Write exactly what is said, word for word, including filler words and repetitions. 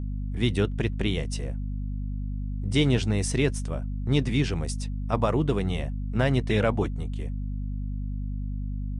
ведет предприятие. Денежные средства, недвижимость, оборудование, нанятые работники.